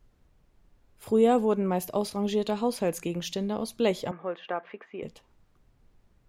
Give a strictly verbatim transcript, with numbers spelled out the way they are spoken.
Früher wurden meist ausrangierte Haushaltsgegenstände aus Blech am Holzstab fixiert.